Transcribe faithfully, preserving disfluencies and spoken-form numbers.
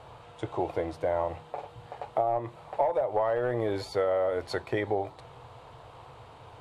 to cool things down. Um, all that wiring is uh, it's a cable